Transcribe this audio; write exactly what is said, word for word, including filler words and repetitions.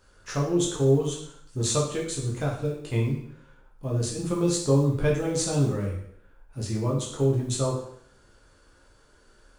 Troubles caused to the subjects of the Catholic king by this infamous Don Pedro Sangre, as he once called himself,